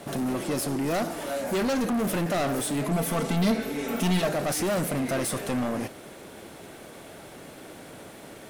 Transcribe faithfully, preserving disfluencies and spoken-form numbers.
tecnología de seguridad y hablar de cómo enfrentarlos y de cómo Fortinet tiene la capacidad de enfrentar esos temores.